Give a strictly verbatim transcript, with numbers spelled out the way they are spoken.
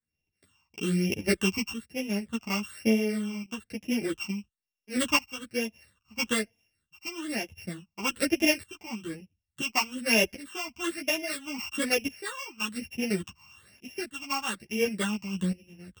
И в этом качестве нам как раз доступно очень. Ну, как-то это, это стимуляция. Вот это тридцать секунды. Ты там, не знаю, пришел позже домой муж, чем обещал, на десять минут, и все, ты виноват, и он, да, да, да, виноват.